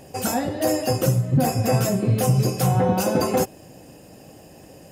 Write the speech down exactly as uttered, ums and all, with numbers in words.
फल सदा ही दिखाए।